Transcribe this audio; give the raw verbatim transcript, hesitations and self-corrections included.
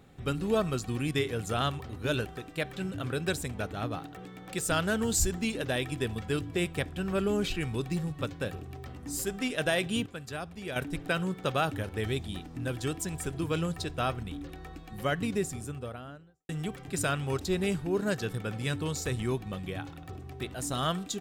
ਬੰਧੂਆ ਮਜ਼ਦੂਰੀ ਦੇ ਇਲਜ਼ਾਮ ਗਲਤ, ਕੈਪਟਨ ਅਮਰਿੰਦਰ ਸਿੰਘ ਦਾ ਦਾਅਵਾ। ਕਿਸਾਨਾਂ ਨੂੰ ਸਿੱਧੀ ਅਦਾਇਗੀ ਦੇ ਮੁੱਦੇ ਉੱਤੇ ਕੈਪਟਨ ਵੱਲੋਂ ਸ਼੍ਰੀ ਮੋਦੀ ਨੂੰ ਪੱਤਰ। ਸਿੱਧੀ ਅਦਾਇਗੀ ਪੰਜਾਬ ਦੀ ਆਰਥਿਕਤਾ ਨੂੰ ਤਬਾਹ ਕਰ ਦੇਵੇਗੀ, ਨਵਜੋਤ ਸਿੰਘ ਸਿੱਧੂ ਵੱਲੋਂ ਚੇਤਾਵਨੀ। ਵਾਢੀ ਦੇ ਸੀਜ਼ਨ ਦੌਰਾਨ ਸੰਯੁਕਤ ਕਿਸਾਨ ਮੋਰਚੇ ਨੇ ਹੋਰਨਾਂ ਜਥੇਬੰਦੀਆਂ ਤੋਂ ਸਹਿਯੋਗ ਮੰਗਿਆ ਤੇ ਅਸਾਮ 'ਚ